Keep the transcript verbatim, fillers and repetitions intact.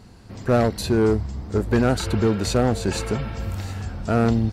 Proud to have been asked to build the sound system, and